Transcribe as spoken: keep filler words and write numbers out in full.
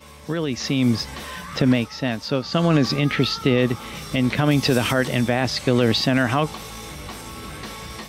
Really seems to make sense. So if someone is interested in coming to the Heart and Vascular Center, how